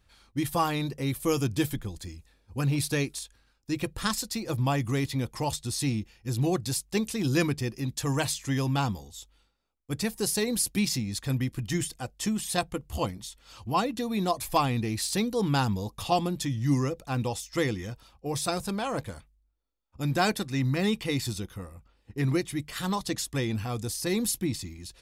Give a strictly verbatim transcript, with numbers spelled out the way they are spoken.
We find a further difficulty when he states, "The capacity of migrating across the sea is more distinctly limited in terrestrial mammals. But if the same species can be produced at two separate points, why do we not find a single mammal common to Europe and Australia or South America? Undoubtedly many cases occur in which we cannot explain how the same species